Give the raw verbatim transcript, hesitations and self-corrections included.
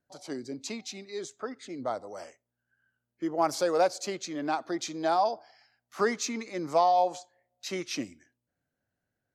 multitudes. And teaching is preaching, by the way. People want to say, well, that's teaching and not preaching. No, preaching involves teaching.